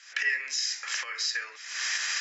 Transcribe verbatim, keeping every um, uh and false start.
Pins for sale.